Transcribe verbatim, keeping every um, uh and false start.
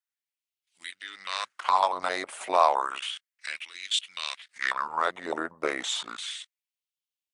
We do not pollinate flowers, at least not on a regular basis.